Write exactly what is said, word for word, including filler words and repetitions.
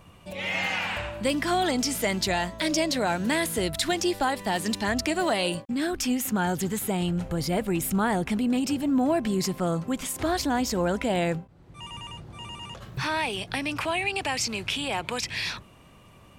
Yeah! Then call into Centra and enter our massive twenty-five thousand pounds giveaway. No two smiles are the same, but every smile can be made even more beautiful with Spotlight Oral Care. Hi, I'm inquiring about a new Kia, but